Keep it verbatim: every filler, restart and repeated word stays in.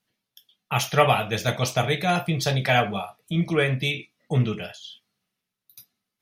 Es troba des de Costa Rica fins a Nicaragua, incloent-hi Hondures.